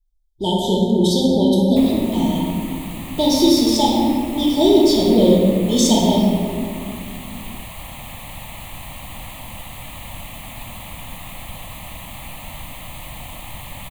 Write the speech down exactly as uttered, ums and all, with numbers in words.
来填补生活中的空白，但事实上，你可以成为你想要。